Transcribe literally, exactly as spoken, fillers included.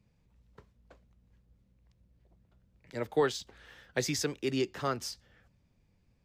And of course, I see some idiot cunts